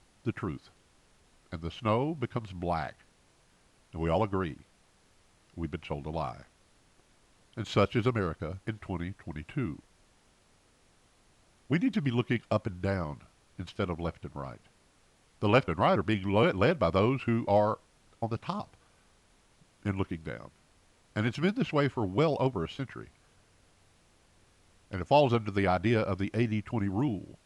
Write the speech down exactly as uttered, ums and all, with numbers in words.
the truth. And the snow becomes black. And we all agree we've been told a lie. And such is America in twenty twenty-two. We need to be looking up and down instead of left and right. The left and right are being led by those who are on the top and looking down. And it's been this way for well over a century. And it falls under the idea of the eighty twenty rule.